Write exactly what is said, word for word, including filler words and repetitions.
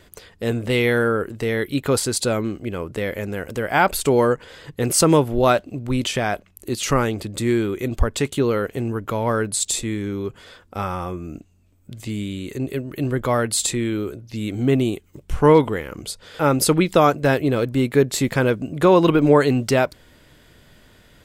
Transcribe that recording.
and their their ecosystem, you know, their and their their app store, and some of what WeChat is trying to do, in particular in regards to um, the in, in, in regards to the mini programs. Um, so we thought that, you know, it'd be good to kind of go a little bit more in depth